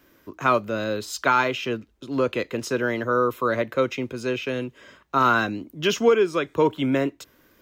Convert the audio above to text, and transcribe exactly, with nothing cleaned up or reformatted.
how the Sky should look at considering her for a head coaching position. Um, just what is like Pokey meant